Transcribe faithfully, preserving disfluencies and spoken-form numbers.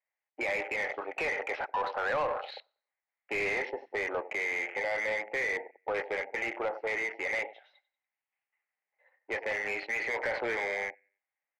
y ahí tienes tu riqueza, que es a costa de otros, que es este, lo que generalmente puede ser en películas, series y en hechos. Y hasta en el mismísimo caso de un